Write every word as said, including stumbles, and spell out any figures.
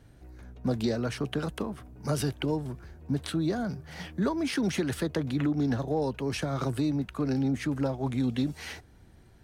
מגיע לשוטר הטוב. מה זה טוב? מצוין. לא משום שלפתע גילו מנהרות או שהערבים מתכוננים שוב להרוג יהודים,